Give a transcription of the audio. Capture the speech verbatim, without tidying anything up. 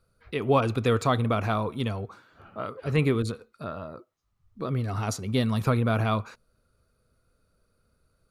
It was, but they were talking about how, you know, uh, I think it was, uh, Amin Elhassan again, like talking about how